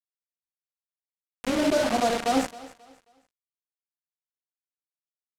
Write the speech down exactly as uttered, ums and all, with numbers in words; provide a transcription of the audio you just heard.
दो नंबर हमारे पास